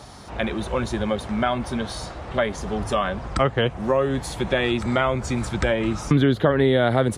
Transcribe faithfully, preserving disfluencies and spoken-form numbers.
and it was honestly the most mountainous place of all time. Okay. Roads for days, mountains for days. Hamza is currently uh, having